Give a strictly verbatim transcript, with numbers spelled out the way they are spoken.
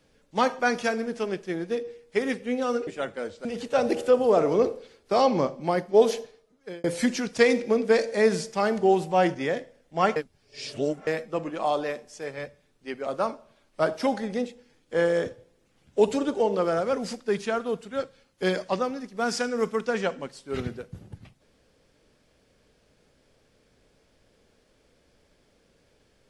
Mike ben kendimi tanıtayım dedi. Herif dünyanın arkadaşlar. İki tane de kitabı var bunun. Tamam mı? Mike Walsh, Futuretainment ve As Time Goes By diye. Mike W A L S H diye bir adam. Yani çok ilginç. Ee, oturduk onunla beraber. Ufuk da içeride oturuyor. Ee, adam dedi ki ben seninle röportaj yapmak istiyorum dedi.